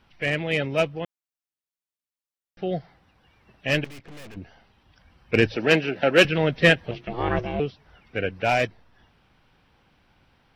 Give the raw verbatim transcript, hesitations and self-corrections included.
family and loved ones, and to be committed. But its original intent was to honor those that had died